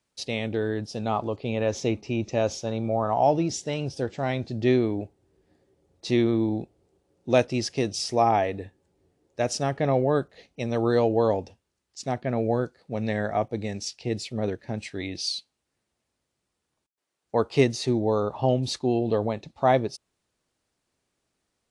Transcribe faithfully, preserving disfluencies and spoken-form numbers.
standards and not looking at S A T tests anymore, and all these things they're trying to do to let these kids slide. That's not going to work in the real world. It's not going to work when they're up against kids from other countries or kids who were homeschooled or went to private schools.